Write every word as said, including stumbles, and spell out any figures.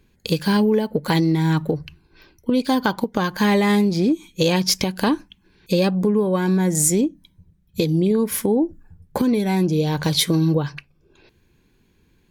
ekaawula ku kannaako. Kuliko akakopo aka langi eya kitaka, eya bbulu ow'amazzi, emmyufu ko ne langi eya kacungwa.